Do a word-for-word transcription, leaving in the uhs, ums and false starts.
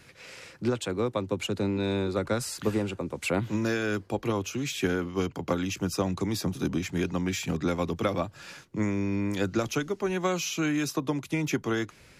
Dlaczego pan poprze ten zakaz? Bo wiem, że pan poprze. Poprę oczywiście. Poparliśmy całą komisją. Tutaj byliśmy jednomyślnie od lewa do prawa. Dlaczego? Ponieważ jest to domknięcie projektu